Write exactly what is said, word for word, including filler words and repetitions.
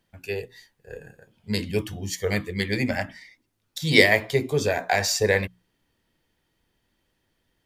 anche eh, meglio tu, sicuramente meglio di me, chi è, che cos'è essere animale.